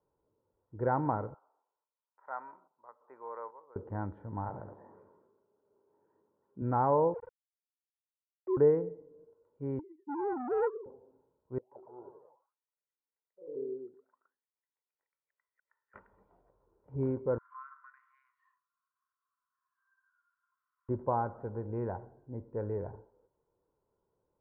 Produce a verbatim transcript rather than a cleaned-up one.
Grammar from Bhakti Gaurava Vidhyansh Maharaj. Now, today he with he performed his departed Leela, Nitya Leela.